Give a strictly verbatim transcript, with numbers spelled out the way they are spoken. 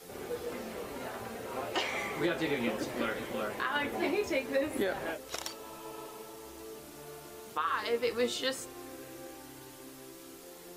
We have to go get it. Blur, blur. Alex, can you take this? Yeah. Five, it was just